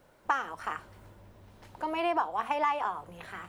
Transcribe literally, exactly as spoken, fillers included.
เปล่าค่ะก็ไม่ได้บอกว่าให้ไล่ออกนี่ค่ะ